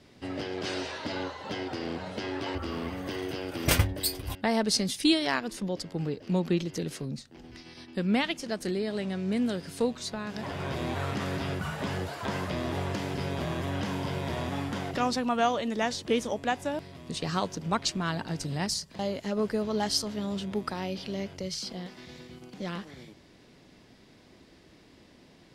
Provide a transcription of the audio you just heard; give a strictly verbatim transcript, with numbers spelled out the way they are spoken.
Wij hebben sinds vier jaar het verbod op mobiele telefoons. We merkten dat de leerlingen minder gefocust waren. Je kan zeg maar wel in de les beter opletten. Dus je haalt het maximale uit de les. Wij hebben ook heel veel lesstof in onze boeken eigenlijk. Dus uh, ja.